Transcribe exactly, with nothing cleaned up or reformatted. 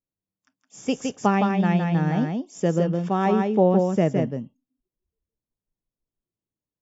six five nine nine, seven five four seven.